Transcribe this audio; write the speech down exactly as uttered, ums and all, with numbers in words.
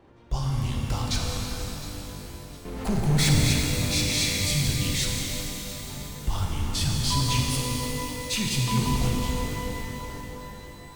八面大城，故宫盛世是时间的艺术。八年匠心之作，至今仍欢迎。